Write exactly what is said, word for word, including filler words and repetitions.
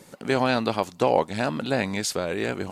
Vi har ändå haft daghem länge i Sverige. Vi